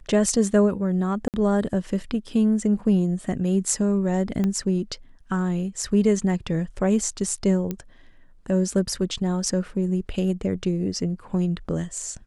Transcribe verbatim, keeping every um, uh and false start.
just as though it were not the blood of fifty kings and queens that made so red and sweet, aye, sweet as nectar, thrice distilled, those lips which now so freely paid their dues in coined bliss.